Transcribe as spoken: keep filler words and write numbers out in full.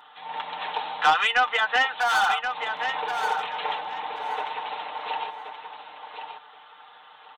Camino Piacenza, Camino Piacenza.